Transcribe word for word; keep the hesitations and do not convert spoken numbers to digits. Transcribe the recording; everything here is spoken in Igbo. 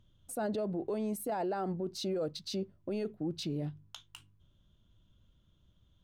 Obasanjo bụ onye isi ala mbụ chịrị ọchịchị onye kwuo uche ya.